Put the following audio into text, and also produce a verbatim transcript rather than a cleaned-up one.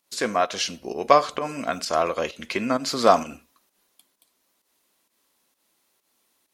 systematischen Beobachtungen an zahlreichen Kindern zusammen.